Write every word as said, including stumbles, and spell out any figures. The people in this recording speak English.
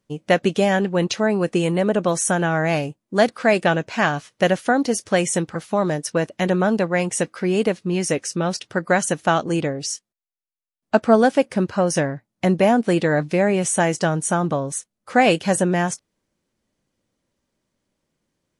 that began when touring with the inimitable Sun Ra led Craig on a path that affirmed his place in performance with and among the ranks of creative music's most progressive thought leaders. A prolific composer and band leader of various sized ensembles, Craig has amassed